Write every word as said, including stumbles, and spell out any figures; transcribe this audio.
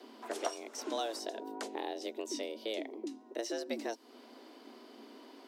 for being explosive, as you can see here. This is because